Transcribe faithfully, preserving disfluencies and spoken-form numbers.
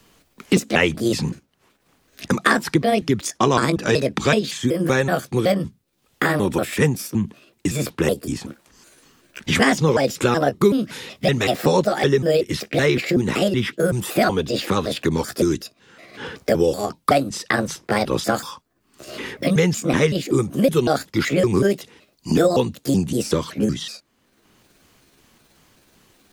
ist bei Gießen. Im Erzgebirge gibt's allerhand alte Bräuche über Weihnachten drin. Einer der schönsten ist das Bleigießen. Ich weiß noch als kleiner Gung, wenn mein Vater alle Mal das Blei schon heilig oben fertig fertig gemacht hat. Da war er ganz ernst bei der Sache. Und wenn's ein heilig um Mitternacht geschlagen hat, nirgend ging die Sache los.